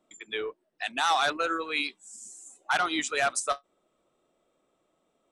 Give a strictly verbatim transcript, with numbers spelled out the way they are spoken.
you can do. And now I literally, I don't usually have a stuff